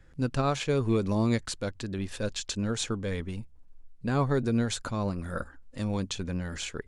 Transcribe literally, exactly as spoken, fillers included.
Natasha, who had long expected to be fetched to nurse her baby, now heard the nurse calling her and went to the nursery.